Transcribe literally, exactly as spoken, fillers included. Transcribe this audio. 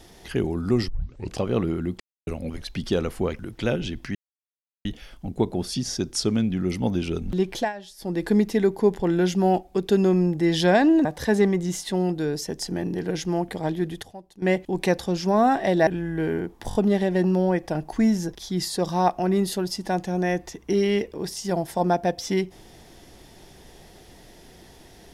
créer au logement au travers le, le Alors on va expliquer à la fois avec le C L A G et puis en quoi consiste cette semaine du logement des jeunes. Les C L A G sont des comités locaux pour le logement autonome des jeunes. La treizième édition de cette semaine des logements qui aura lieu du trente mai au quatre juin. Elle a, le premier événement est un quiz qui sera en ligne sur le site internet et aussi en format papier.